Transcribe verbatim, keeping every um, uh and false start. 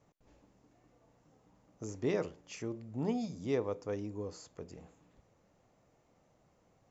сбер чудны ева твои господи